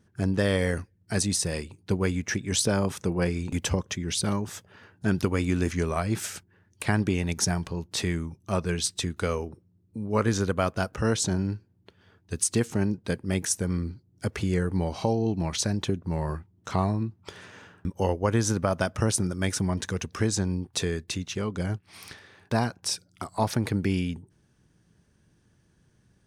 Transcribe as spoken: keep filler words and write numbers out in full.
And there, as you say, the way you treat yourself, the way you talk to yourself, and the way you live your life can be an example to others to go, what is it about that person that's different that makes them appear more whole, more centered, more calm? Or what is it about that person that makes them want to go to prison to teach yoga? That often can be